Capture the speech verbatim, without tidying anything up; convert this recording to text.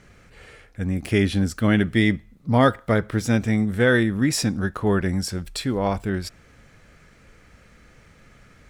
And the occasion is going to be marked by presenting very recent recordings of two authors.